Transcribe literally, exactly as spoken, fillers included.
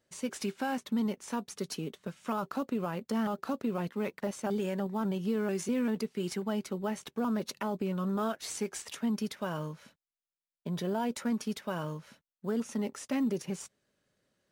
sixty-first minute substitute for Fra copyright Dow copyright Rick Vesely in a one to zero defeat away to West Bromwich Albion on March sixth twenty twelve. In July twenty twelve, Wilson extended his